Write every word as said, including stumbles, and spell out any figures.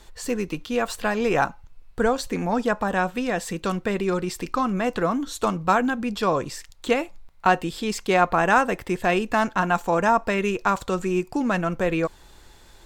στη Δυτική Αυστραλία. Πρόστιμο για παραβίαση των περιοριστικών μέτρων στον Barnaby Joyce και ατυχής και απαράδεκτη θα ήταν αναφορά περί αυτοδιοικούμενων περιοχών